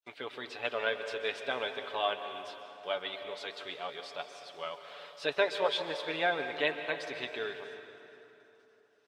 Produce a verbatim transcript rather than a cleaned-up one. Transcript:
And feel free to head on over to this, download the client, and whatever, you can also tweet out your stats as well. So thanks for watching this video, and again, thanks to KidGuru.